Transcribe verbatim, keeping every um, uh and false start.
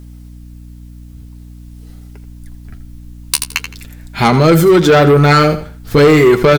Hameviwo dzra ɖo na ƒe ʋeyiʋi ƒe